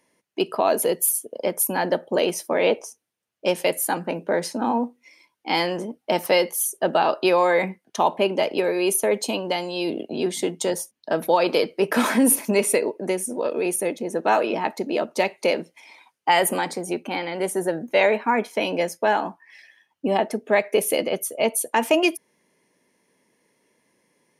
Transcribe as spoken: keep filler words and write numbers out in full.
because it's it's not the place for it if it's something personal. And if it's about your topic that you're researching, then you, you should just avoid it, because this, this is what research is about. You have to be objective as much as you can. And this is a very hard thing as well. You have to practice it. It's, it's, I think it's,